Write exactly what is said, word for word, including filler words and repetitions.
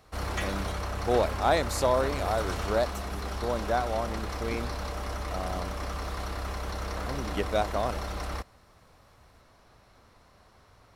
And boy, I am sorry. I regret going that long in between. Um, I need to get back on it.